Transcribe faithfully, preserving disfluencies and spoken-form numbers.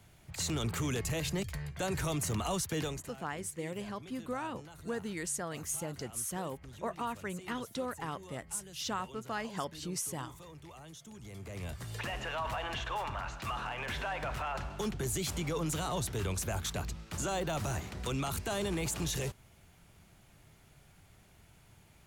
Und coole Technik? Dann komm zum Ausbildungs... Shopify is there to help you grow. Whether you're selling scented soap or offering outdoor outfits, Shopify helps you sell. Klettere auf einen Strommast, mach eine Steigerfahrt und besichtige unsere Ausbildungswerkstatt. Sei dabei und mach deinen nächsten Schritt.